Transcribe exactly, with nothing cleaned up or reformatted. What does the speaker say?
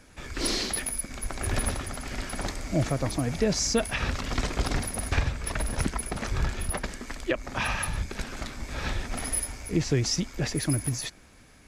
On fait attention à la vitesse. Yep. Et ça ici, la section la plus difficile.